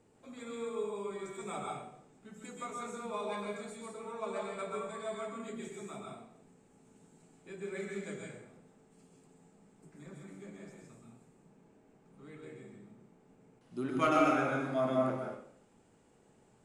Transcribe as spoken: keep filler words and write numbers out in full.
మీరు ఇస్తున్నారా? Fifty percent వాళ్ళ తీసుకోవడం కూడా వాళ్ళ డబ్బులు కాబట్టి మీకు ఇస్తున్నారా? ఇది రైతు దగ్గర నేను ఫ్రీగానే ఇస్తున్నాను. దులిపాడ నరేంద్ర కుమార్